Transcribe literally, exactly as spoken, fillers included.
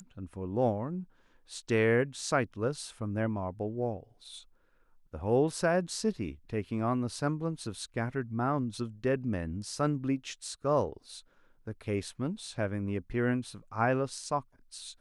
and forlorn, stared sightless from their marble walls. The whole sad city taking on the semblance of scattered mounds of dead men's sun-bleached skulls, the casements having the appearance of eyeless sockets,